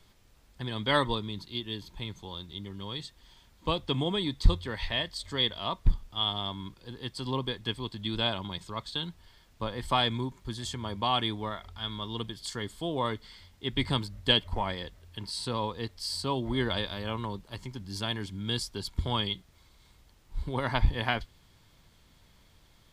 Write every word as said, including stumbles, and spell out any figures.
I mean, unbearable, it means it is painful in, in your noise. But the moment you tilt your head straight up, um, it, it's a little bit difficult to do that on my Thruxton. But if I move, position my body where I'm a little bit straightforward, it becomes dead quiet. And so it's so weird. I, I don't know. I think the designers missed this point where I have